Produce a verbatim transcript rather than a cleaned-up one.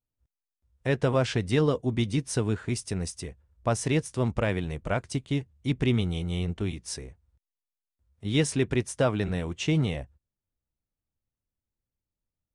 Это ваше дело убедиться в их истинности посредством правильной практики и применения интуиции. Если представленное учение